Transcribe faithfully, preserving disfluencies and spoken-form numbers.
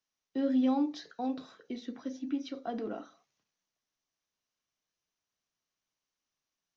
Euryanthe entre et se précipite sur Adolar.